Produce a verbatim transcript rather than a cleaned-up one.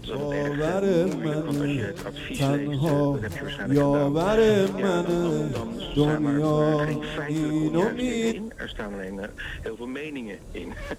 یاور منه تنها یاور منه دنیا این امید. Er staan alleen heel veel meningen in.